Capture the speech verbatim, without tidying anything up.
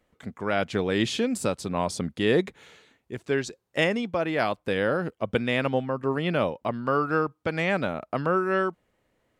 Congratulations. That's an awesome gig. If there's anybody out there, a Bananimal Murderino, a murder banana, a murder